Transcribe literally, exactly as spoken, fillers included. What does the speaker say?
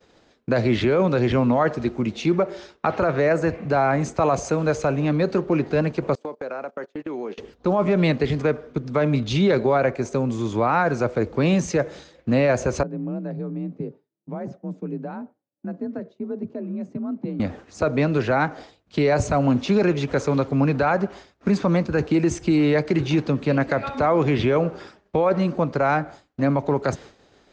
da região, da região norte de Curitiba, através de, da instalação dessa linha metropolitana que passou a operar a partir de hoje. Então, obviamente, a gente vai, vai medir agora a questão dos usuários, a frequência, né, se essa demanda realmente vai se consolidar, na tentativa de que a linha se mantenha, sabendo já que essa é uma antiga reivindicação da comunidade, principalmente daqueles que acreditam que na capital ou região podem encontrar, né, uma colocação